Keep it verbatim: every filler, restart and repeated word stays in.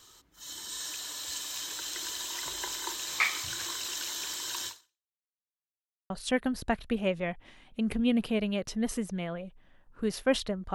Circumspect behavior in communicating it to Missus Maylie, whose first impulse